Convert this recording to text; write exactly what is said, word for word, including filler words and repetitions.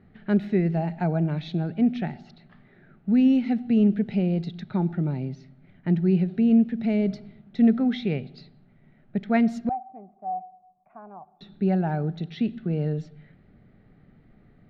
and further our national interest. We have been prepared to compromise, and we have been prepared to negotiate. But Westminster cannot be allowed to treat Wales